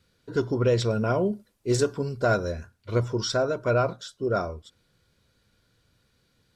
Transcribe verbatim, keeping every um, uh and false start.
La volta que cobreix la nau és apuntada, reforçada per arcs torals.